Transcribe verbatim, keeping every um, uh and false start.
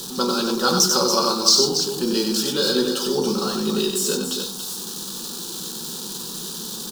man einen Ganzkörperanzug, in den viele Elektroden eingenäht sind.